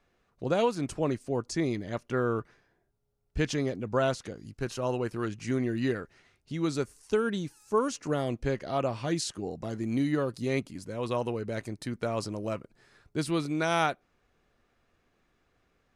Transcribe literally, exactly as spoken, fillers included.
Well, that was in twenty fourteen after pitching at Nebraska. He pitched all the way through his junior year. He was a thirty-first round pick out of high school by the New York Yankees. That was all the way back in two thousand eleven. This was not